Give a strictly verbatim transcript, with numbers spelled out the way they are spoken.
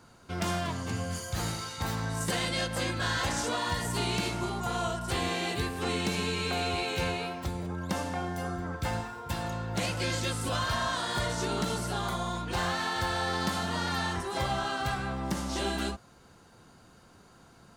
Seigneur, tu m'as choisi pour porter du fruit et que je sois un jour semblable à toi. Je veux